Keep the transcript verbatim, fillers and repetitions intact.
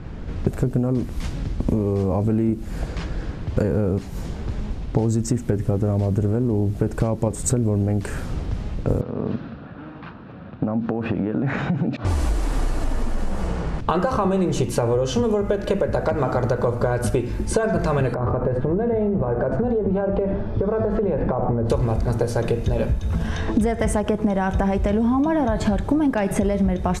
Պետք է գնալ ավելի պոզիտիվ պետք է դրամադրվել ու պետք է ապացուցել, որ մենք нам пофиг էլի։ Անկախ ամեն ինչից սա որոշումը, որ պետք է պետական մակարդակով կայացվի։ Սրանք ընդհանրապես կանխատեսումներ էին, վարկածներ եւ իհարկե Եվրատեսիլի հետ կապ ունեցող մարդկանց տեսակետները։ Ձեր տեսակետները արտահայտելու համար առաջարկում ենք այցելել մեր